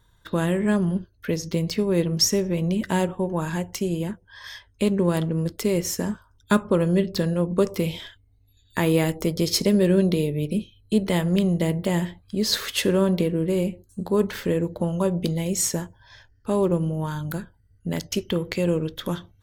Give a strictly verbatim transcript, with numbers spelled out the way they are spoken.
twariramu purezidenti Yoweri Museveni ariho rwahatiya, Edward Muteesa, Apollo Milton Obote ayategyekire emirundi ebiri, Idi Amin Dada, Yusuf Kironde Rure, Godfrey Rukongwa Binaisa, Paulo Muwanga na Tito Okello Lutwa.